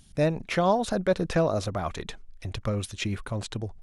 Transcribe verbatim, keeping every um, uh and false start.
"Then Charles had better tell us about it," interposed the Chief Constable.